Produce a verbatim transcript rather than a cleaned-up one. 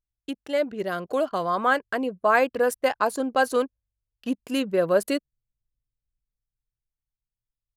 इतलें भिरांकूळ हवामान आनी वायट रस्ते आसून पासून कितली वेवस्थीत